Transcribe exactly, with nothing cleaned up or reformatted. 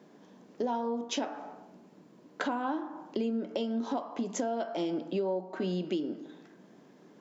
Lau Chiap Khai Lim Eng Hock Peter and Yeo Hwee Bin